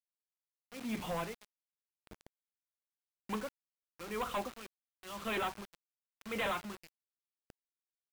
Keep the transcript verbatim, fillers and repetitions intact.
ไม่ดีพอได้มึงก็เดี๋ยวนี้ว่าเขาก็เคยเขาเคยรักมึงไม่ได้รักมึง